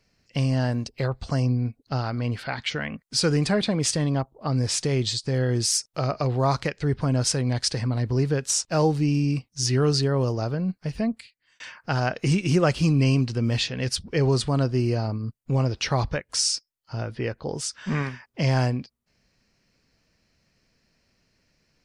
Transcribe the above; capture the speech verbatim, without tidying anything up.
and airplane uh, manufacturing. So the entire time he's standing up on this stage, there's a, a rocket three point oh sitting next to him, and I believe it's L V zero zero one one, I think. Uh, he, he like he named the mission. It's it was one of the um, one of the Tropics uh, vehicles, mm. and